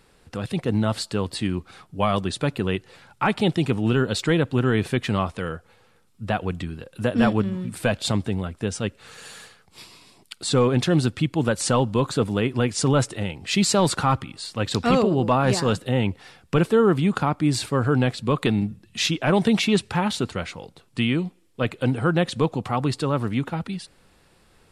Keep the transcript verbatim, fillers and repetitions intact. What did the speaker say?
though I think enough still to wildly speculate. I can't think of liter- a straight-up literary fiction author that would do that, that, that mm-hmm. would fetch something like this. Like, so in terms of people that sell books of late, like Celeste Ng, she sells copies. Like, so people oh, will buy yeah. Celeste Ng, but if there are review copies for her next book, and she, I don't think she has passed the threshold. Do you? Like, her next book will probably still have review copies?